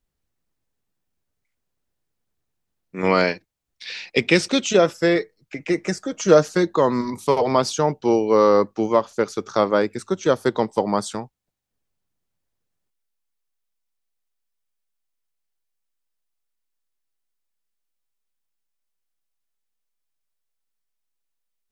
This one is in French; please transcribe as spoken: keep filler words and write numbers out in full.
Ouais. Et qu'est-ce que tu as fait, qu'est- qu'est-ce que tu as fait comme formation pour euh, pouvoir faire ce travail? Qu'est-ce que tu as fait comme formation?